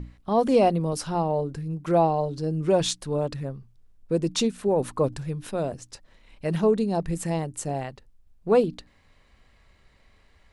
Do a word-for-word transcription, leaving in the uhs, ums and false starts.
All the animals howled and growled and rushed toward him, but the chief wolf got to him first, and holding up his hand said, "Wait!"